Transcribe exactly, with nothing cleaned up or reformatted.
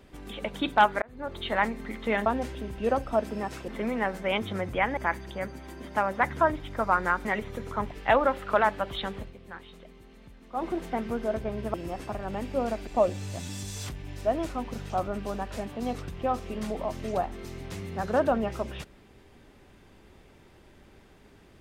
Ich ekipa wraz z nauczycielami pilnującymi przez biuro koordynacyjne nas zajęcie medialne lekarskie została zakwalifikowana na finalistów konkursu Euroscola dwa tysiące piętnaście. Konkurs ten był zorganizowany w Parlamentu Europejskiego w Polsce. Zadaniem konkursowym było nakręcenie krótkiego filmu o U E. Nagrodą jako